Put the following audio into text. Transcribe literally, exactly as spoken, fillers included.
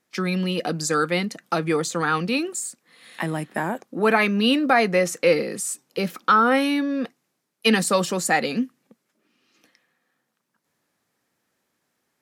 extremely observant of your surroundings. I like that. What I mean by this is if I'm in a social setting,